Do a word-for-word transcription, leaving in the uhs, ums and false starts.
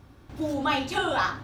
กูไม่เชื่อ